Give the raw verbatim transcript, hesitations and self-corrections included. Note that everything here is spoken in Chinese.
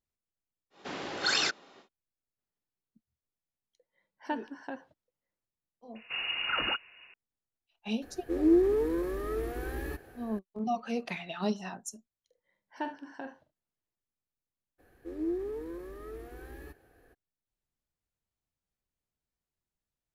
嗯。哦。哎，这个嗯，那可以改良一下子。